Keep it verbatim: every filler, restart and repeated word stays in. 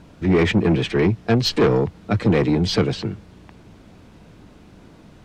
aviation industry and still a Canadian citizen.